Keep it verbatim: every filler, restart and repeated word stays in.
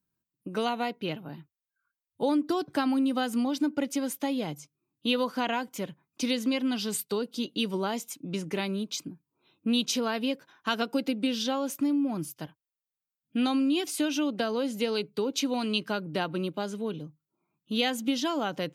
Глава первая. Он тот, кому невозможно противостоять. Его характер чрезмерно жестокий и власть безгранична. Не человек, а какой-то безжалостный монстр. Но мне все же удалось сделать то, чего он никогда бы не позволил. Я сбежала от этой